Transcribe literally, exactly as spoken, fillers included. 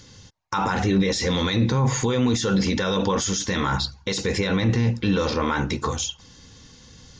A partir de ese momento fue muy solicitado por sus temas, especialmente los románticos.